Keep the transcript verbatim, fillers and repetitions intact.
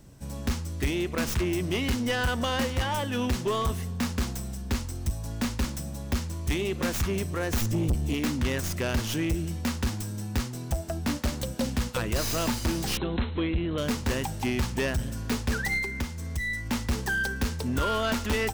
Ты прости меня, моя любовь. Ты прости, прости и мне скажи. А я забыл, что было до тебя. Но ответь